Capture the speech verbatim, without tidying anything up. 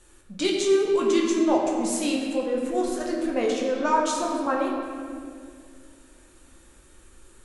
Did you or did you not receive for the enforced information a large sum of money?